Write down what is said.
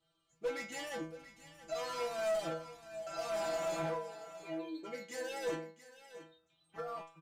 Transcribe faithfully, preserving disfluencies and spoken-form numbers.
Let me get it. Uh, uh, let me get it. Bro.